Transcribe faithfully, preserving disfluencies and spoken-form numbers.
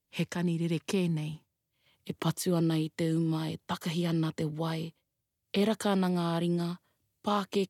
He kanirere kēnei. E patu ana i te uma, e takahi ana te wai, e raka ana ngā ringa, pāke